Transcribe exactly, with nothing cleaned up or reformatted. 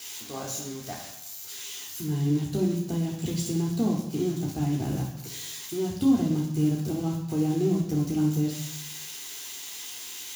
Tuossa mitä? Näin toimittaja Kristiina Tookki iltapäivällä. Ja tuoreimmat tiedot lakko- ja neuvottelutilanteesta